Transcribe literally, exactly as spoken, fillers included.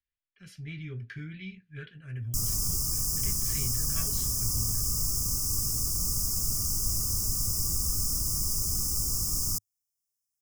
Das Medium Köhli wird in einem Horoskop mit dem zehnten Haus verbunden.